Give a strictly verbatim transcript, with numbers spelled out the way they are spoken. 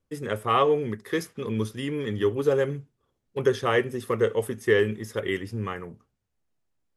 Diese Erfahrungen mit Christen und Muslimen in Jerusalem unterscheiden sich von der offiziellen israelischen Meinung.